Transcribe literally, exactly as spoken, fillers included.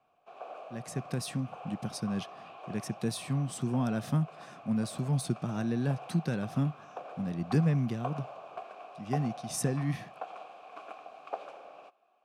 L'acceptation du personnage. Et l'acceptation, souvent à la fin, on a souvent ce parallèle-là, tout à la fin, on a les deux mêmes gardes qui viennent et qui saluent